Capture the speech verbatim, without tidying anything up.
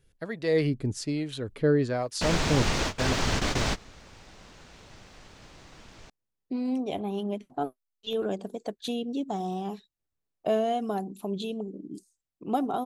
Every day he conceives or carries out some form of benefit. Ừm, dạo này người ta có yêu rồi ta phải tập gym với bà. Ê, mà phòng gym mới mở